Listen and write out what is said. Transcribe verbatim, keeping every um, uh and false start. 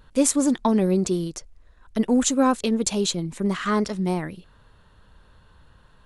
This was an honor indeed, an autographed invitation from the hand of Mary.